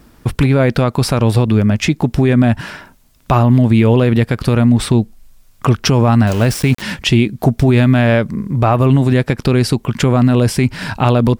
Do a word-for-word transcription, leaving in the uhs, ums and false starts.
Vplýva aj to, ako sa rozhodujeme. Či kupujeme palmový olej, vďaka ktorému sú klčované lesy, či kupujeme bavlnu, vďaka ktorej sú klčované lesy, alebo